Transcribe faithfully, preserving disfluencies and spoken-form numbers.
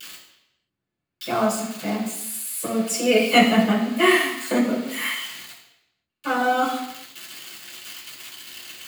क्या हो सकता है, सोचिए। हाँ